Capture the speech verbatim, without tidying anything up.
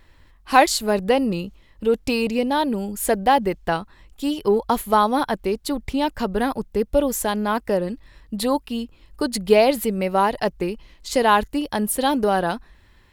ਹਰਸ਼ ਵਰਧਨ ਨੇ ਰੋਟੇਰੀਅਨਾਂ ਨੂੰ ਸੱਦਾ ਦਿੱਤਾ ਕਿ ਉਹ ਅਫਵਾਹਾਂ ਅਤੇ ਝੂਠੀਆਂ ਖ਼ਬਰਾਂ ਉੱਤੇ ਭਰੋਸਾ ਨਾ ਕਰਨ ਜੋ ਕਿ ਕੁਝ ਗ਼ੈਰ ਜ਼ਿੰਮੇਵਾਰ ਅਤੇ ਸ਼ਰਾਰਤੀ ਅਨਸਰਾਂ ਦੁਆਰਾ